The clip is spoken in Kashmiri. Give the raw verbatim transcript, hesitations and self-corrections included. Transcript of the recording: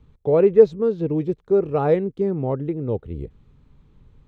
کالجس منٛز روٗزِتھ کٔر رایَن کینٛہہ ماڈلنگ نوکریہِ۔